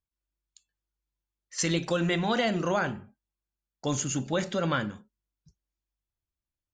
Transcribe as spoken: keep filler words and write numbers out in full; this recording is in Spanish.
Se le conmemora en Roanne con su supuesto hermano.